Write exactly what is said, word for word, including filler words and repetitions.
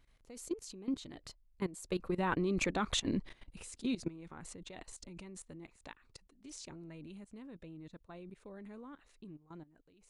though since you mention it, and speak without an introduction, excuse me if I suggest, against the next act, that this young lady has never been at a play before in her life, in London at least.